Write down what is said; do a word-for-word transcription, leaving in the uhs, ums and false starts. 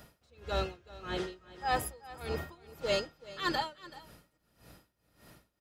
going on behind me. Rehearsals are in full swing, and uh, and uh,